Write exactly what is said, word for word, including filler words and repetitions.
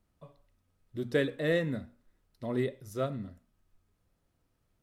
de telle haine dans les âmes.